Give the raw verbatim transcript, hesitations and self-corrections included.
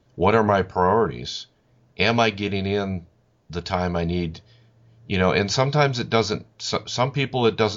What are my priorities? Am I getting in the time I need? You know, and sometimes it doesn't, some people it doesn't